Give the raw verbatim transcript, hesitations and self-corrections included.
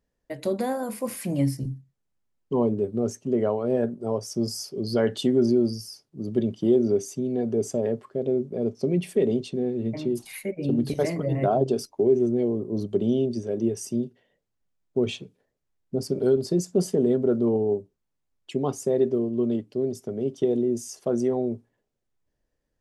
É toda fofinha, assim. Olha, nossa, que legal. É, nossa, os, os artigos e os, os brinquedos, assim, né, dessa época era, era totalmente diferente, né? A É muito gente tinha muito diferente, mais verdade. qualidade as coisas, né? o- Os, brindes ali, assim. Poxa, nossa, eu não sei se você lembra do... Tinha uma série do Looney Tunes também, que eles faziam